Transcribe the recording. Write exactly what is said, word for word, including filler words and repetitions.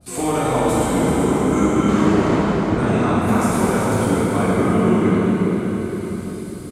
Vor der Haustür. Naja, fast vor der Haustür bei Rödelrödel.